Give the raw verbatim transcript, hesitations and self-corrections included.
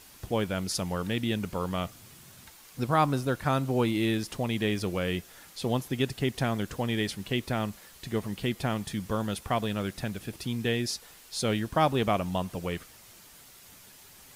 deploy them somewhere, maybe into Burma. The problem is their convoy is twenty days away. So once they get to Cape Town, they're twenty days from Cape Town. To go from Cape Town to Burma is probably another ten to fifteen days. So you're probably about a month away.